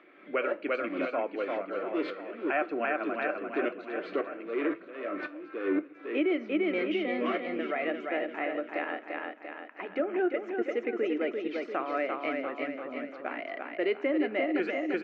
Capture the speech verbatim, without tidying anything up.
Whether it gets whether you solve waste on this, I have to I have to I have to start later today on Tuesday. It is it is mentioned in the write-ups that I looked at. I don't know if it's specifically like he saw it and was influenced by it, but it's in the mix.